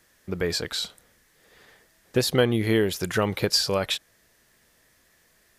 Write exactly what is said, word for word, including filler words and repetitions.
The basics. This menu here is the drum kit selection.